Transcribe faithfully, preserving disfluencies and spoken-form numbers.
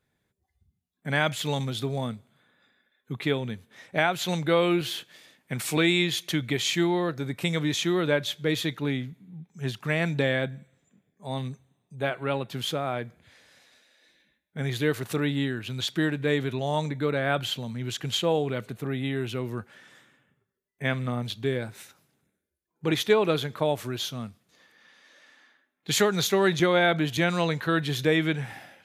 And Absalom is the one who killed him. Absalom goes and flees to Geshur, to the king of Geshur. That's basically his granddad on that relative side. And he's there for three years. And the spirit of David longed to go to Absalom. He was consoled after three years over Amnon's death. But he still doesn't call for his son. To shorten the story, Joab, his general, encourages David